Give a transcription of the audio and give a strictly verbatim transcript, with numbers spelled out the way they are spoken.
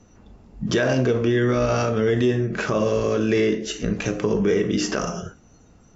Jalan Gembira, Meridian College and Keppel Bay Vista.